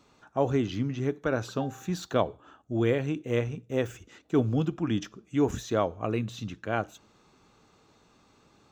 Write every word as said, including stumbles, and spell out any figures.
ao regime de recuperação fiscal, o R R F, que o mundo político e oficial, além de sindicatos,